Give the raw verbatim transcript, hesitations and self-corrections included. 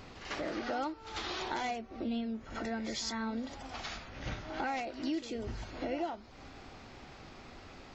There we go. I named, put it under sound. Alright, YouTube. There we go.